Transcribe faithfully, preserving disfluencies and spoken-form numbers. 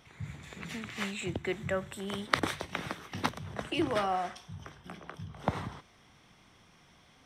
He's a good doggy. You are.